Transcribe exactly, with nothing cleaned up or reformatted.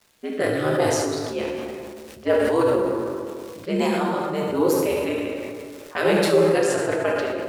نے تنہا محسوس کیا جب وہ لوگ جنہیں ہم اپنے دوست کہتے تھے ہمیں چھوڑ کر سفر پر چلے۔